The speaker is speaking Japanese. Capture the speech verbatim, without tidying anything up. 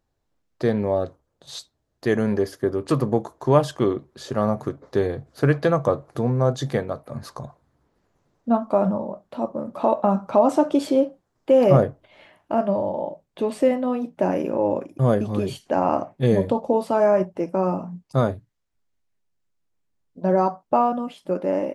てんのは知ってるんですけど、ちょっと僕詳しく知らなくって、それってなんかどんな事件だったんですか？なんかあの、多分か、あ、川崎市で、はい。あの、女性の遺体をはい、遺棄はい。したええ。元交際相手がはい。ラッパーの人で、